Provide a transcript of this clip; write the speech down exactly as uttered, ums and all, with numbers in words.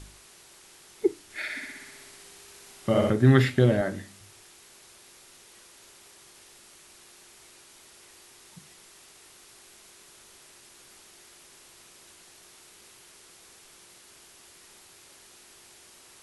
ف- فدي مشكلة يعني.